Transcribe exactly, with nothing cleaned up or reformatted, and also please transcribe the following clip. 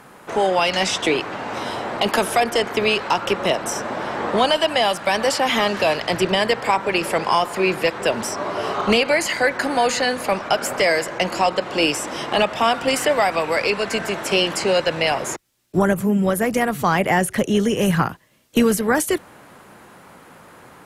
Paulina Street and confronted three occupants. One of the males brandished a handgun and demanded property from all three victims. Neighbors heard commotion from upstairs and called the police, and upon police arrival were able to detain two of the males, one of whom was identified as Kaili Eha. He was arrested